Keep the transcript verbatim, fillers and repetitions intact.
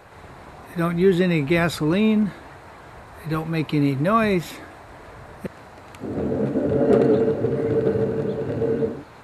They don't use any gasoline. They don't make any noise.